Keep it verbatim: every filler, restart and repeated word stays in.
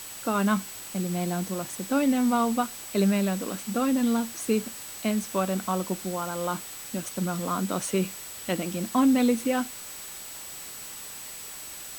Kaana, eli meillä on tulossa se toinen vauva, eli meillä on tulossa toinen lapsi ensi vuoden alkupuolella, josta me ollaan tosi jotenkin onnellisia.